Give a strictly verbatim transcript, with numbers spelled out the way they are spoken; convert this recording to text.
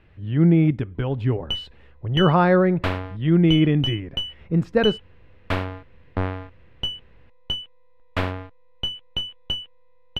you need to build yours. When you're hiring, you need Indeed. Instead of